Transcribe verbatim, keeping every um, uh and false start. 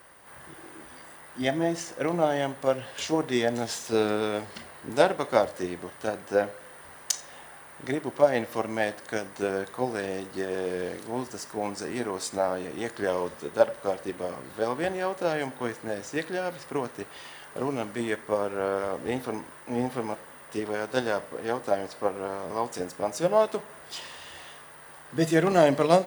Ja mēs runājam par šodienas darba kārtību, tad gribu painformēt, kad kolēģe Gluzdas kundze ierosināja iekļaut darba kārtībā vēl vienu jautājumu, ko es neesmu iekļāvis, proti runa bija par inform, informatīvajā daļā jautājums par Laucienas pansionātu. Bet, ja runājam par